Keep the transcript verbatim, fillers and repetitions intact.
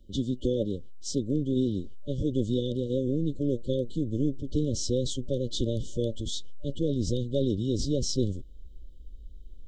de Vitória. Segundo ele, a rodoviária é o único local que o grupo tem acesso para tirar fotos, atualizar galerias e acervo.